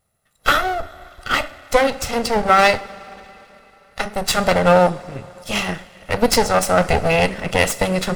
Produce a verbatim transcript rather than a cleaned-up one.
Um, I don't tend to write at the trumpet at all. Mm. Yeah, which is also a bit weird, I guess, being a trumpet